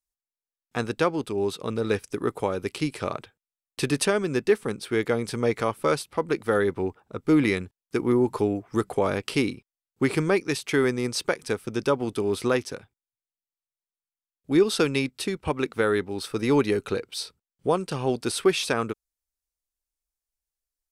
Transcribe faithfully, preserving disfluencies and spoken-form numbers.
and the double doors on the lift that require the keycard. To determine the difference, we are going to make our first public variable a boolean that we will call requireKey. We can make this true in the inspector for the double doors later. We also need two public variables for the audio clips, one to hold the swish sound